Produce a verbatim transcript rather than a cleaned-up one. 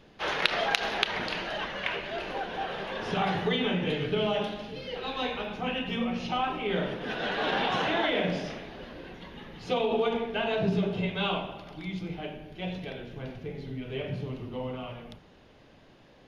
Sorry, Freeman thing, but they're like, and I'm like, I'm trying to do a shot here. I'm serious. So when that episode came out, we usually had get-togethers when things were, you know, the episodes were going on.